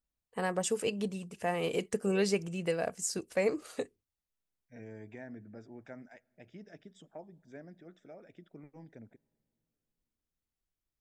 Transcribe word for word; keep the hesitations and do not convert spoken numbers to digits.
انا بشوف ايه الجديد، فايه التكنولوجيا الجديدة بقى في السوق، فاهم؟ آه، جامد. بس وكان أ- اكيد اكيد صحابك زي ما انت قلت في الاول، اكيد كلهم كانوا كده.